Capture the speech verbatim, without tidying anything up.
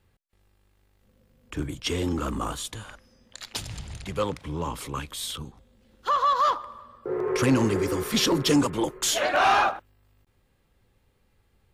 To be Jenga master. Develop love like so. Train only with official Jenga blocks.